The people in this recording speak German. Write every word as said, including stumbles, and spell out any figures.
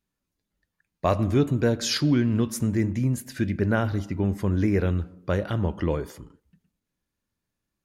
Baden-Württembergs Schulen nutzen den Dienst für die Benachrichtigung von Lehrern bei Amokläufen.